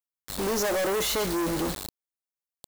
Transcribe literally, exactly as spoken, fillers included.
Лиза, ворующая деньги.